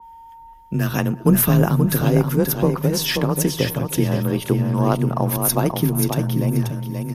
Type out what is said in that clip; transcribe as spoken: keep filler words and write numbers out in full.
Nach einem Unfall am Dreieck Würzburg West staut sich der Verkehr in Richtung Norden auf zwei Kilometer Länge.